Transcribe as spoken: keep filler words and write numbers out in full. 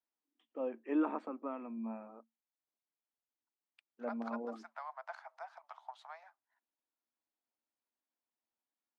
طيب إيه اللي حصل بقى لمّا خد لمّا خد هو نفس الدوامة، دخل دخل بالخمسمية